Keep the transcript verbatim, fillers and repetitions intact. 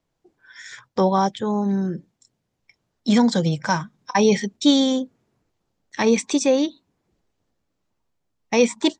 너가 좀 이성적이니까 아이에스티, 아이에스티제이? 아이에스티,